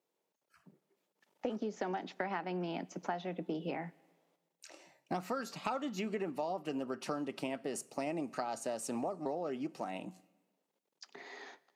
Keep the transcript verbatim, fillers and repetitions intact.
Thank you so much for having me. It's a pleasure to be here. Now, first, how did you get involved in the return to campus planning process, and what role are you playing?